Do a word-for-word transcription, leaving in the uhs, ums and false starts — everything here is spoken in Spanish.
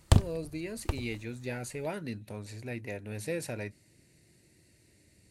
dos días y ellos ya se van. Entonces la idea no es esa, la